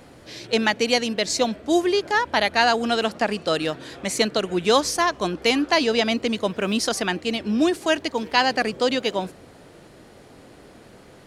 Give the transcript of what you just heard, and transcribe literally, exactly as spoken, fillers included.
en materia de inversión pública para cada uno de los territorios. Me siento orgullosa, contenta y obviamente mi compromiso se mantiene muy fuerte con cada territorio que confía.